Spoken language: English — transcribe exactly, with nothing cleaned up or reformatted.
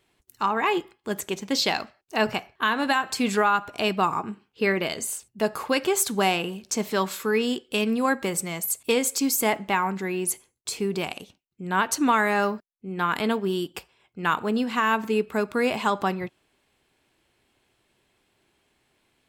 All right, let's get to the show. Okay, I'm about to drop a bomb. Here it is. The quickest way to feel free in your business is to set boundaries today. Not tomorrow, not in a week, not when you have the appropriate help on your